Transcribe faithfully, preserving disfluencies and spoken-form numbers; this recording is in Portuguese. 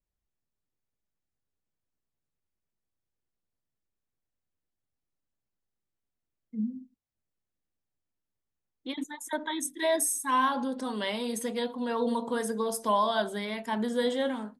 E às vezes você tá estressado também, você quer comer alguma coisa gostosa e acaba exagerando.